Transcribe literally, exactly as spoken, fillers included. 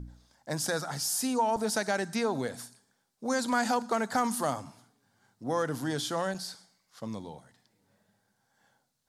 and says, I see all this I got to deal with. Where's my help going to come from? Word of reassurance from the Lord.